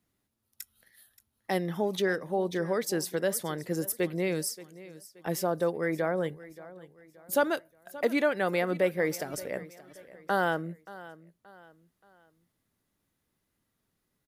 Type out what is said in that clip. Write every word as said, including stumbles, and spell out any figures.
And hold your hold your horses for this one, because it's big news. I saw Don't Worry Darling. So I'm a, if you don't know me, I'm a big Harry Styles fan. Um,